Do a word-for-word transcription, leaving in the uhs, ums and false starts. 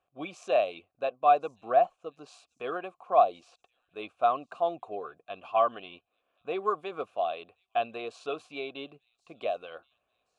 we say that by the breath of the Spirit of Christ, they found concord and harmony. They were vivified, and they associated together.